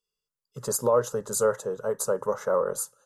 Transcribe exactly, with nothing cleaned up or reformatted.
It is largely deserted outside rush hours.